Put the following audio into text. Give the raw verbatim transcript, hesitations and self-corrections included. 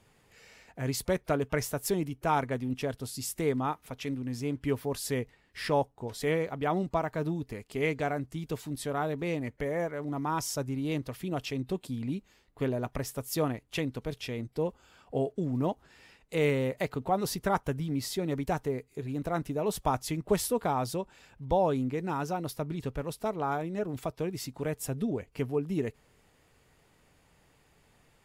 eh, rispetto alle prestazioni di targa di un certo sistema, facendo un esempio forse sciocco, se abbiamo un paracadute che è garantito funzionare bene per una massa di rientro fino a cento chili, quella è la prestazione cento per cento o uno, e ecco, quando si tratta di missioni abitate rientranti dallo spazio, in questo caso Boeing e NASA hanno stabilito per lo Starliner un fattore di sicurezza due, che vuol dire